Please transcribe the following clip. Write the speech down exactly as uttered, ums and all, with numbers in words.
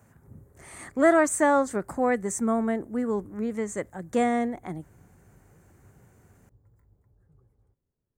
Let ourselves record this moment. We will revisit again and again.